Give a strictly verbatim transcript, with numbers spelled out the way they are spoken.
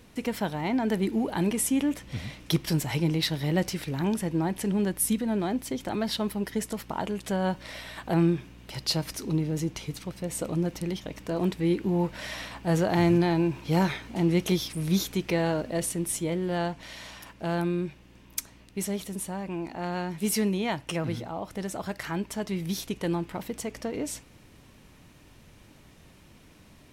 Der Verein an der W U angesiedelt, mhm. gibt uns eigentlich schon relativ lang, seit neunzehnhundertsiebenundneunzig, damals schon von Christoph Badelt, der ähm, Wirtschaftsuniversitätsprofessor und natürlich Rektor und W U. Also ein, ein, ja, ein wirklich wichtiger, essentieller, ähm, wie soll ich denn sagen, äh, Visionär, glaube ich auch, der das auch erkannt hat, wie wichtig der Non-Profit-Sektor ist.